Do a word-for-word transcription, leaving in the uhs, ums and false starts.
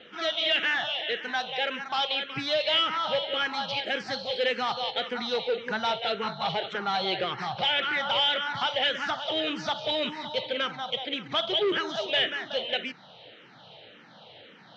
इतना गर्म पानी पिएगा, वो पानी जिधर से गुजरेगा अतड़ियों को गलाता हुआ बाहर चला आएगा। कांटेदार फल है, ज़क़ूम ज़क़ूम, इतना इतनी बदबू है उसमें कि नबी